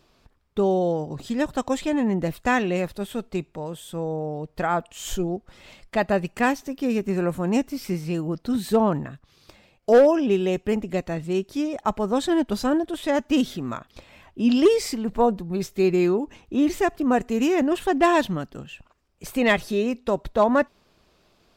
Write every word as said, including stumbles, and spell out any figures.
Το χίλια οκτακόσια ενενήντα επτά, λέει αυτός ο τύπος, ο Τράτσου, καταδικάστηκε για τη δολοφονία της συζύγου του Ζώνα. Όλοι, λέει, πριν την καταδίκη αποδώσανε το θάνατο σε ατύχημα. Η λύση λοιπόν του μυστηρίου ήρθε από τη μαρτυρία ενός φαντάσματος. Στην αρχή το πτώμα